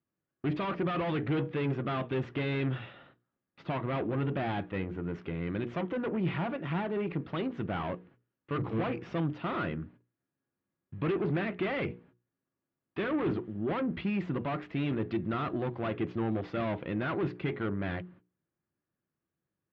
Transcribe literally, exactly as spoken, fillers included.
We've talked about all the good things about this game. Let's talk about one of the bad things in this game, and it's something that we haven't had any complaints about for quite some time, but it was Matt Gay. There was one piece of the Bucs team that did not look like its normal self, and that was kicker Matt.